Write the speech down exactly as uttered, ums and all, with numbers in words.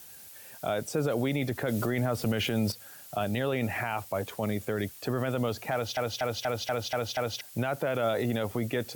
Uh, it says that we need to cut greenhouse emissions uh, nearly in half by twenty thirty to prevent the most catastrophic. Not that uh, you know if we get